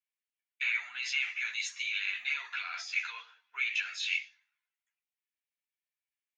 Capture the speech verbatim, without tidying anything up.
È un esempio di stile neoclassico Regency.